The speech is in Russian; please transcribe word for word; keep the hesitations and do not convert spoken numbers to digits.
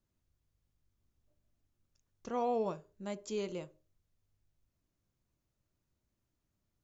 троа на теле